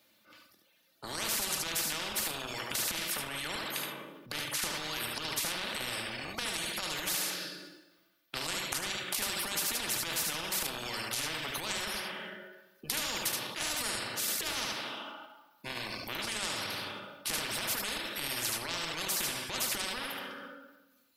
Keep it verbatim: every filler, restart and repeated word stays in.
Ruff was best known for Escape from New York, Big Trouble in Little China, and many others. The late great Kelly Preston is best known for Jerry Maguire. Don't ever stop! Hmm, moving on. Kevin Heffernan is Ron Wilson in Bus Driver.